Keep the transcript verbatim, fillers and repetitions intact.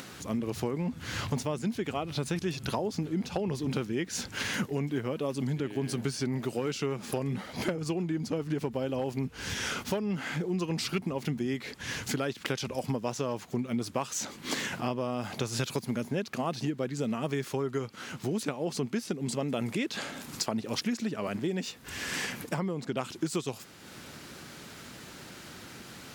Andere Folgen. Und zwar sind wir gerade tatsächlich draußen im Taunus unterwegs und ihr hört also im Hintergrund so ein bisschen Geräusche von Personen, die im Zweifel hier vorbeilaufen, von unseren Schritten auf dem Weg. Vielleicht plätschert auch mal Wasser aufgrund eines Bachs, aber das ist ja trotzdem ganz nett, gerade hier bei dieser Nawe-Folge, wo es ja auch so ein bisschen ums Wandern geht. Zwar nicht ausschließlich, aber ein wenig. Haben wir uns gedacht, ist das doch